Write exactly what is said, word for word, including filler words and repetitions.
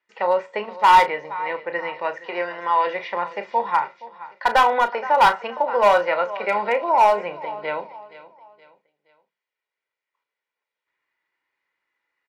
que elas têm várias, entendeu? Por exemplo, elas queriam ir numa loja que chama Sephora. Cada uma tem, sei lá, cinco gloss, e elas queriam ver gloss, entendeu?